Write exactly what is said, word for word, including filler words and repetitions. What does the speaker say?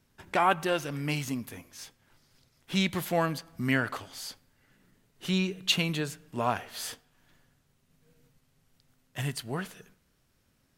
God does amazing things. He performs miracles. He changes lives. And it's worth it.